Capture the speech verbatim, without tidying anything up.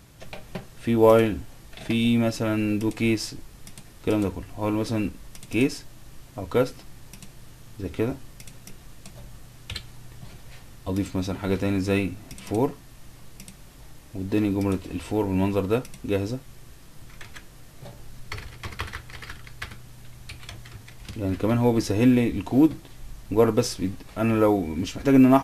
في وايل، في مثلا دو كيس، الكلام ده كله. هقول مثلا كيس او كاست زي كده. اضيف مثلا حاجة تاني زي فور، واداني جملة الفور بالمنظر ده جاهزة. يعني كمان هو بيسهل لي الكود، مجرد بس انا لو مش محتاج ان انا